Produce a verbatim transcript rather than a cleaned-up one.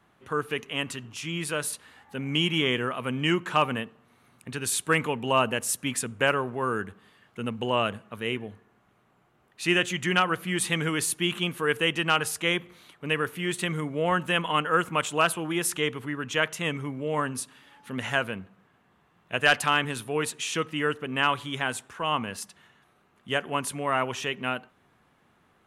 perfect, and to Jesus, the mediator of a new covenant, and to the sprinkled blood that speaks a better word than the blood of Abel. See that you do not refuse him who is speaking, for if they did not escape when they refused him who warned them on earth, much less will we escape if we reject him who warns from heaven. At that time his voice shook the earth, but now he has promised, yet once more I will shake not